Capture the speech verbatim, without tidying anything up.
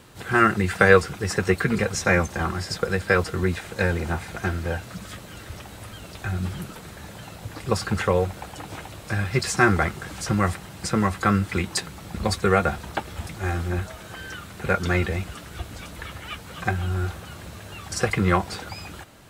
apparently failed, they said they couldn't get the sails down. I suspect they failed to reef early enough and uh, um, lost control, uh, hit a sandbank somewhere off, somewhere off Gunfleet, lost the rudder and uh, put out Mayday. Uh, second yacht